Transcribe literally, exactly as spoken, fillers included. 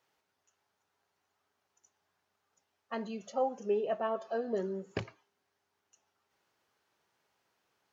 And you've told me about omens.